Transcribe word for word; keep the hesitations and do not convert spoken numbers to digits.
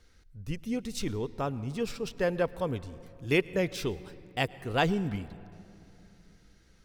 দ্বিতীয়টি ছিল তাঁর নিজস্ব stand up comedy, late night show, এক রাহিন বীর।